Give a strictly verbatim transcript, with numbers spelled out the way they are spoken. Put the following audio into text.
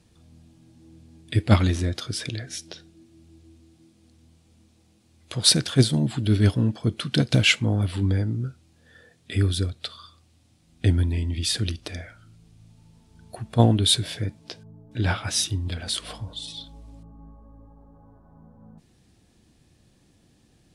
et par les êtres célestes. Pour cette raison, vous devez rompre tout attachement à vous-même et aux autres, et mener une vie solitaire, coupant de ce fait la racine de la souffrance.